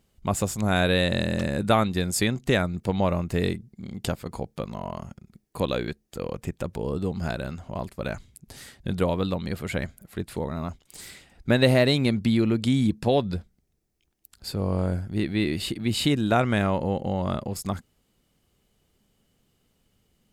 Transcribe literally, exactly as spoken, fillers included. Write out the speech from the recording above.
massa sån här eh, dungeon-synt igen på morgon till kaffekoppen och kolla ut och titta på domherren och allt vad det är. Nu drar väl de ju för sig, flyttfåglarna. Men det här är ingen biologipodd. Så vi, vi, vi chillar med och, och, och snacka